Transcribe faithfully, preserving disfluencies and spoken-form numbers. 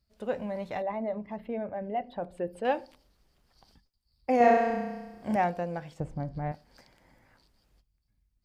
drücken, wenn ich alleine im Café mit meinem Laptop sitze. Ähm, ja, und dann mache ich das manchmal.